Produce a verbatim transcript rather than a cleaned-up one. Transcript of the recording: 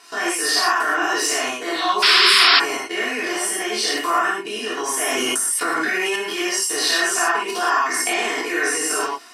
Place the shop for Mother's Day at Whole Foods Market. They're your destination for unbeatable savings. From premium gifts to show-stopping flowers and irresistible